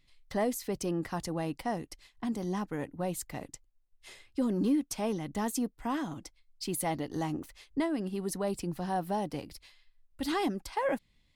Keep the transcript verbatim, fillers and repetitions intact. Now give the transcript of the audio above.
close-fitting cutaway coat and elaborate waistcoat. "Your new tailor does you proud," she said at length, knowing he was waiting for her verdict. "But I am terrified."